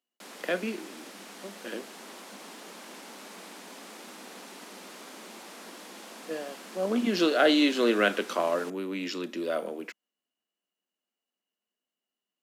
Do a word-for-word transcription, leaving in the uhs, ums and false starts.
Have you? Okay. Yeah. Well, we usually, I usually rent a car, and we, we usually do that when we